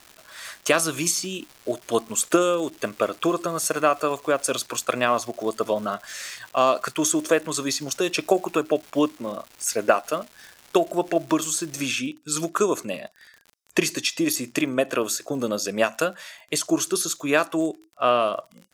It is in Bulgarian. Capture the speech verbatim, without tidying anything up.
Тя зависи от плътността, от температурата на средата, в която се разпространява звуковата вълна. А, като съответно зависимостта е, че колкото е по-плътна средата, толкова по-бързо се движи звука в нея. триста четиридесет и три метра в секунда на Земята е скоростта, с която а,